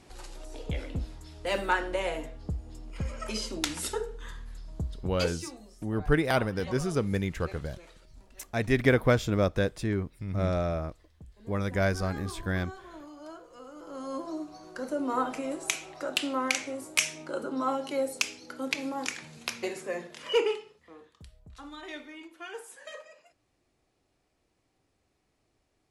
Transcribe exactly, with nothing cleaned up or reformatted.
hearing. That man there. Issues. Was Issues. We were pretty adamant that this is a mini truck event. I did get a question about that too. Mm-hmm. Uh, one of the guys on Instagram. Got the Marcus. Got the Marcus. Got the Marcus. Got the Marcus. It's there. Am I a vain person?